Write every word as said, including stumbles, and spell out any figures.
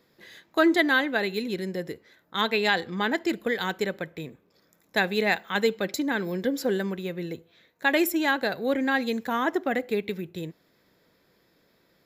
கொஞ்ச நாள் வரையில் இருந்தது. ஆகையால் மனத்திற்குள் ஆத்திரப்பட்டேன். தவிர அதை பற்றி நான் ஒன்றும் சொல்ல முடியவில்லை. கடைசியாக ஒரு நாள் என் காது பட கேட்டுவிட்டேன்.